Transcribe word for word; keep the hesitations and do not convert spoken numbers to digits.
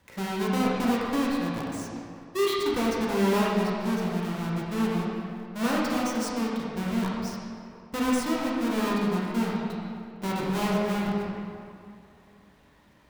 Each to those with a large present around the building might have suspected perhaps, but I certainly could not have affirmed that it was there.